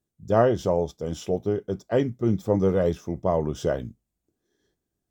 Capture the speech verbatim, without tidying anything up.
Daar zal tenslotte het eindpunt van de reis voor Paulus zijn.